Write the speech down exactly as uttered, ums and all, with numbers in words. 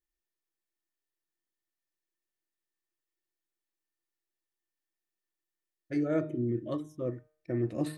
ايوه ايوه، كان متأثر كان متأثر